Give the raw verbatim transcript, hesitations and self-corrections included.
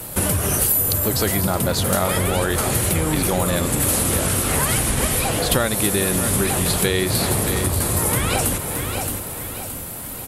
Looks like he's not messing around anymore. He, he's going in. Yeah. He's trying to get in Ricky's face.